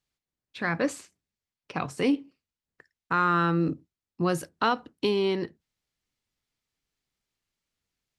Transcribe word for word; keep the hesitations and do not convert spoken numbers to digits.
Travis Kelce, um, was up in